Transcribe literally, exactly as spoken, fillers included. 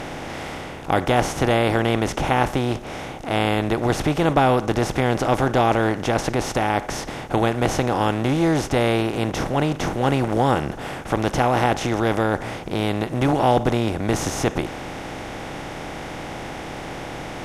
our guest today. Her name is Kathy, and we're speaking about the disappearance of her daughter, Jessica Stacks, who went missing on New Year's Day in twenty twenty-one from the Tallahatchie River in New Albany, Mississippi.